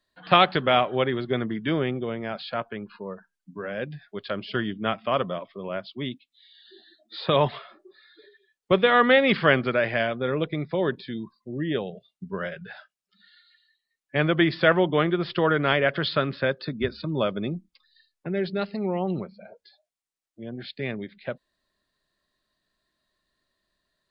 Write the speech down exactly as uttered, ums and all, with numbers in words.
talked about what he was going to be doing, going out shopping for bread, which I'm sure you've not thought about for the last week. So, but there are many friends that I have that are looking forward to real bread. And there'll be several going to the store tonight after sunset to get some leavening. And there's nothing wrong with that. We understand we've kept